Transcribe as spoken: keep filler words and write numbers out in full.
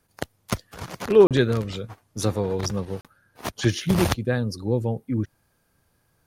— Ludzie dobrzy! — zawołał znowu, życzliwie kiwając głową i uśmiechając się.